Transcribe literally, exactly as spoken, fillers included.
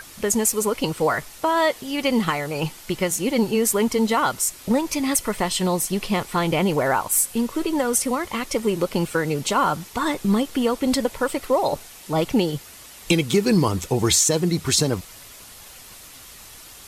business was looking for. But you didn't hire me because you didn't use LinkedIn Jobs. LinkedIn has professionals you can't find anywhere else, including those who aren't actively looking for a new job, but might be open to the perfect role, like me. In a given month, over seventy percent of